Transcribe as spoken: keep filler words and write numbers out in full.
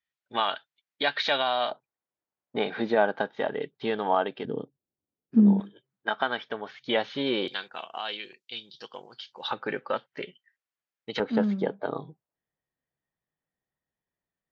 まあ、役者が、ね、藤原竜也でっていうのもあるけど、その、うん。中の人も好きやし、なんか、ああいう演技とかも結構迫力あって、めちゃくちゃ好きやっうん。たな。